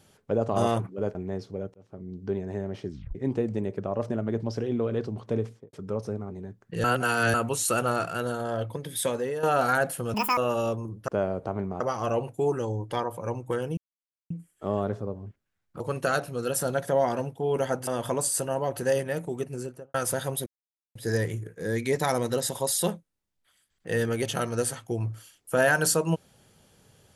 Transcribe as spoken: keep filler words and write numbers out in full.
بدات اعرفهم اه وبدات الناس وبدات افهم الدنيا هنا ماشيه ازاي. انت ايه الدنيا كده؟ عرفني لما جيت مصر ايه اللي هو لقيته مختلف في الدراسه هنا عن هناك. يعني انا بص، انا انا كنت في السعوديه قاعد في مدرسه تتعامل مع. تبع ارامكو، لو تعرف ارامكو يعني. اه عارفها طبعا. كنت قاعد في مدرسه هناك تبع ارامكو لحد ما خلصت السنه الرابعه ابتدائي هناك، وجيت نزلت انا سنه خمسه ابتدائي. آه، جيت على مدرسه خاصه. آه، ما جيتش على مدرسه حكومه. فيعني الصدمه